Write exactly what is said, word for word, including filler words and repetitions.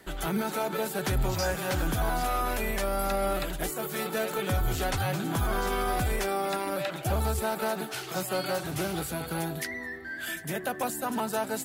A minha cabeça tipo vai rebentar. Essa vida que eu levo já tá demais. Tava sacado, tá sacado, bem sacado. Gueta passa mais a